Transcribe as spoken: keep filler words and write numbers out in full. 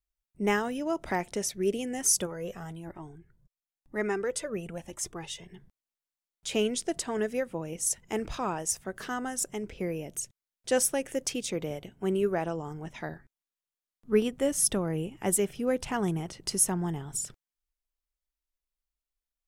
Now you will practice reading this story on your own. Remember to read with expression. Change the tone of your voice and pause for commas and periods, just like the teacher did when you read along with her. Read this story as if you were telling it to someone else.